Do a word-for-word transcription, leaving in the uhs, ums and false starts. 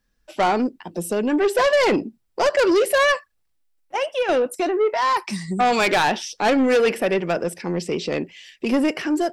from episode number seven. Welcome, Lisa. Thank you. It's good to be back. Oh my gosh. I'm really excited about this conversation because it comes up